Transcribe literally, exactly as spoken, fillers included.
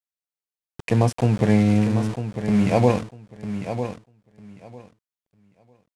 ¿Qué más compré? ¿Qué más compré? Ah, bueno, compré mi. Ah, bueno, compré mi. Ah, bueno.